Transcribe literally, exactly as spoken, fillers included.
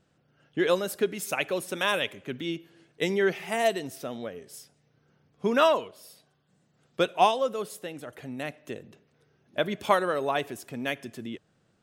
Your illness could be psychosomatic. It could be in your head in some ways. Who knows? But all of those things are connected. Every part of our life is connected to the